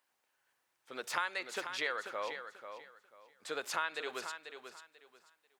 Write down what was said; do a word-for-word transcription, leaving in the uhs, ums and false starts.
From the time they took Jericho to the time that it was